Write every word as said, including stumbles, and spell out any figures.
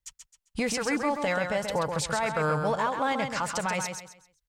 Your cerebral therapist or prescriber will outline a customized